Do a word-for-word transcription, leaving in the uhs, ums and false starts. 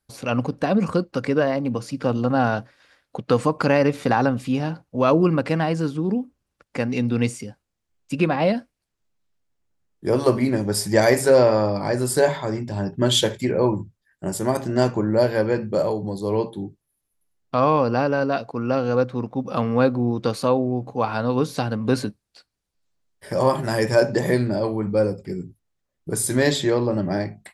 مصر انا كنت عامل خطة كده يعني بسيطة، اللي انا كنت بفكر اعرف في العالم فيها، واول مكان عايز ازوره كان اندونيسيا. تيجي معايا؟ يلا بينا، بس دي عايزة عايزة ساحة. دي انت هنتمشى كتير قوي. انا سمعت انها كلها غابات بقى ومزارات و... اه، لا لا لا، كلها غابات وركوب امواج وتسوق، وهنبص هننبسط. اه، احنا هيتهد حيلنا اول بلد كده. بس ماشي، يلا انا معاك.